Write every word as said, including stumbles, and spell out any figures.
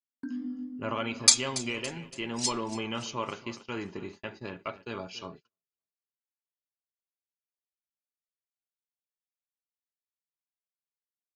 La Organización Gehlen tiene un voluminoso registro de inteligencia del Pacto de Varsovia.